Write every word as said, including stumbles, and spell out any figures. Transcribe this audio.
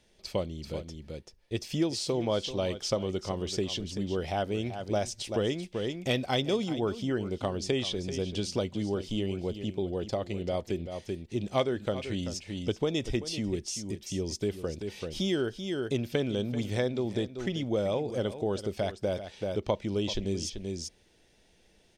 funny, but, funny, but it feels it so feels much so like much some like of the conversations, conversations we were having, we were having last, spring. spring. And I know and you I were know hearing you were the conversations, conversations, and just like just we were like hearing we were what people were talking were about, talking in, about in, in other in countries, other countries. But when it but hits when you, it, hits you it feels it different. Feels different. Here, here in Finland, we've handled it pretty well, and of course, the fact that the population is